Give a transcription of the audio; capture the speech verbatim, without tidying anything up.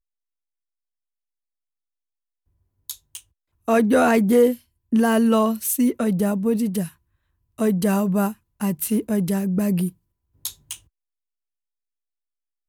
Ọjọ́ Ajé la lọ sí ọjà Bódìjà, ọjà Ọba àti ọjà Gbági.